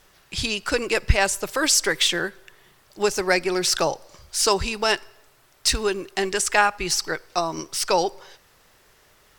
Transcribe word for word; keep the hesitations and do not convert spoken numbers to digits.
he couldn't get past the first stricture with a regular scope. So he went to an endoscopy script, um, scope,